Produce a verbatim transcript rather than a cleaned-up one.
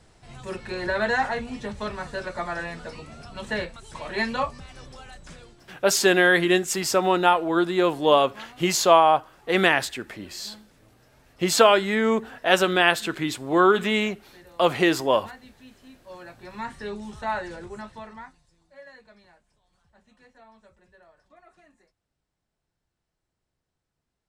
Porque la verdad hay muchas formas de hacer la cámara lenta, como, no sé, corriendo. A sinner, he didn't see someone not worthy of love. He saw a masterpiece. He saw you as a masterpiece worthy of his love.